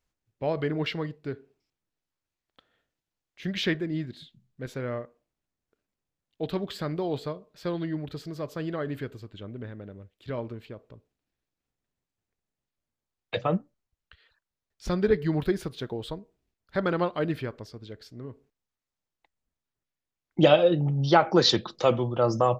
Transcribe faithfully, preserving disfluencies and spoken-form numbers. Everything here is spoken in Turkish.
Valla benim hoşuma gitti. Çünkü şeyden iyidir. Mesela o tavuk sende olsa sen onun yumurtasını satsan yine aynı fiyata satacaksın değil mi? Hemen hemen. Kiraladığın fiyattan. Efendim? Sen direkt yumurtayı satacak olsan hemen hemen aynı fiyattan satacaksın değil mi? Ya yaklaşık tabii bu biraz daha